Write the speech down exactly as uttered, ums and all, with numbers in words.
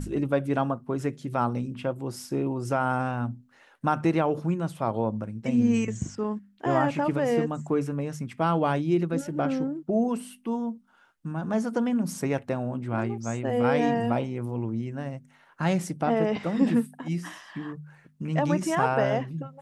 ele vai virar uma coisa equivalente a você usar material ruim na sua obra, entende? Isso. Eu É, acho que vai ser uma talvez. coisa meio assim, tipo, ah, o A I ele vai ser baixo Uhum. custo, ma- mas eu também não sei até onde o Não A I vai, sei, vai, é. vai evoluir, né? Ah, esse papo é É, tão difícil, é ninguém muito em aberto. sabe.